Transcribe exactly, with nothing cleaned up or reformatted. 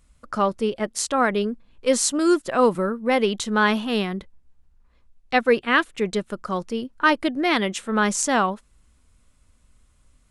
difficulty at starting is smoothed over, ready to my hand. Every after difficulty I could manage for myself.